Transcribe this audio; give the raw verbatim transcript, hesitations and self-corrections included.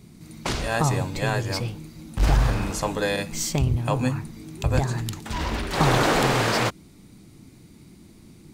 Yeah, I see him. Yeah, I see him. Can somebody help me? A bit?